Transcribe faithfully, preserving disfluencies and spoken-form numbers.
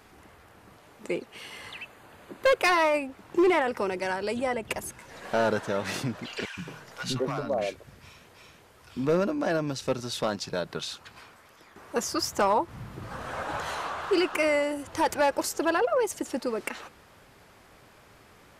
በቃ ምን ያልከው ነገር አለ እያለቀስክ አረ ተው በምንም አይነት መስፈርት እሱ አንቺ ላይ አደርስ እሱስ ተው ይልቅ ታጥበህ ቁርስ ትበላለህ ወይስ ፍትፍቱ በቃ